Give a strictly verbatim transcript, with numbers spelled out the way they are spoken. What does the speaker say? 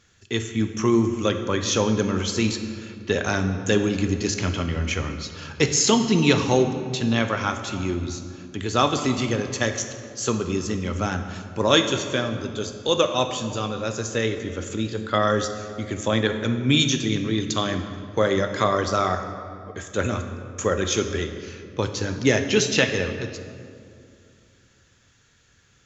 If you prove, like by showing them a receipt, they, um, they will give you a discount on your insurance. It's something you hope to never have to use, because obviously if you get a text, somebody is in your van. But I just found that there's other options on it. As I say, if you have a fleet of cars, you can find out immediately in real time where your cars are, if they're not where they should be. But um, yeah, just check it out. It's